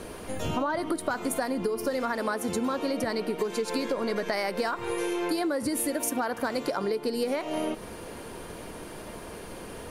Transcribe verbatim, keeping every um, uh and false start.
हमारे कुछ पाकिस्तानी दोस्तों ने वहां नमाज जुम्मा के लिए जाने की कोशिश की तो उन्हें बताया गया कि ये मस्जिद सिर्फ सफारत खाने के अमले के लिए है।